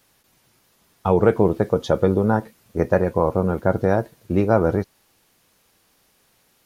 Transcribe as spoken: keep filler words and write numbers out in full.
Aurreko urteko txapeldunak, Getariako Arraun Elkarteak, liga berriz eskuragarri du.